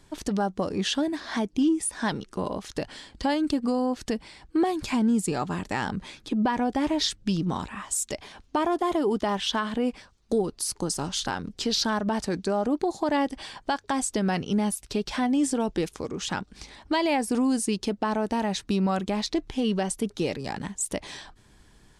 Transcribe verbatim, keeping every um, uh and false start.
و با ایشان حدیث همی گفت تا اینکه گفت من کنیزی آوردم که برادرش بیمار است. برادر او در شهر قدس گذاشتم که شربت و دارو بخورد و قصد من این است که کنیز را بفروشم. ولی از روزی که برادرش بیمار گشته پیوسته گریان است.